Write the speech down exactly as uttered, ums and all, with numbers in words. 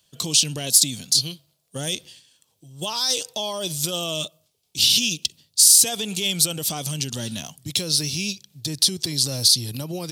coaching Brad Stevens, mm-hmm. right? Why are the Heat seven games under five hundred right now? Because the Heat did two things last year. Number one,